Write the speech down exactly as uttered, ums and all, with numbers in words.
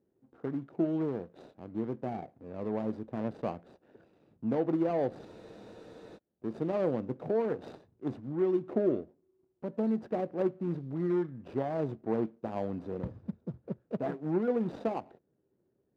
Pretty cool lyrics, I'll give it that. And otherwise, it kind of sucks. Nobody Else. It's another one. The chorus is really cool. But then it's got like these weird jazz breakdowns in it that really suck.